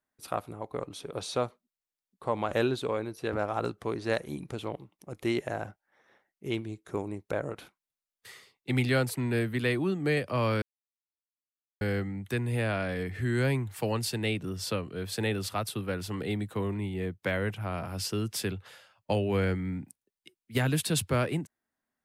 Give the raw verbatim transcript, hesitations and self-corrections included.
træffe en afgørelse, og så kommer alles øjne til at være rettet på især én person, og det er Amy Coney Barrett. Emil Jørgensen, vi lagde ud med at øh, den her øh, høring foran senatet, som øh, senatets retsudvalg, som Amy Coney Barrett har, har siddet til, og øh, jeg har lyst til at spørge ind